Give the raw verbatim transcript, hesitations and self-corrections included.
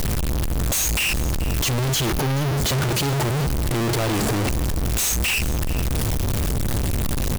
kimwe ky'ikumi ky'akakiikuru n'emitwaro ikumi.